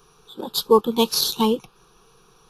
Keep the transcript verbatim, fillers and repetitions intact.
So let's go to next slide.